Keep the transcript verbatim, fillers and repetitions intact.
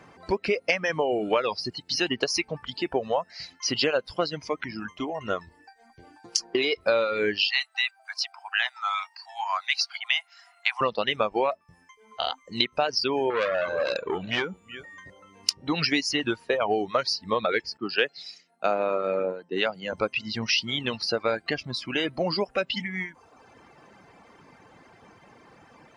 Poké M M O. Alors cet épisode est assez compliqué pour moi. C'est déjà la troisième fois que je le tourne. Et euh, j'ai des petits problèmes pour m'exprimer. Et vous l'entendez, ma voix ah, n'est pas au, euh, au mieux. Donc je vais essayer de faire au maximum avec ce que j'ai. Euh, D'ailleurs il y a un papillon chini, donc ça va cache me saouler. Bonjour Papilu.